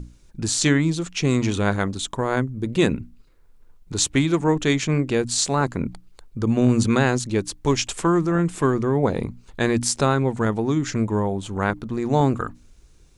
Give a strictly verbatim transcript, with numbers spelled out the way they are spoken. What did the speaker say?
The series of changes I have described begin. The speed of rotation gets slackened, the Moon's mass gets pushed further and further away, and its time of revolution grows rapidly longer.